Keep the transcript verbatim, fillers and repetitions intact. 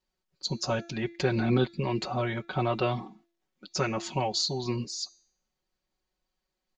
Zurzeit lebt er in Hamilton, Ontario, Kanada, mit seiner Frau Susan.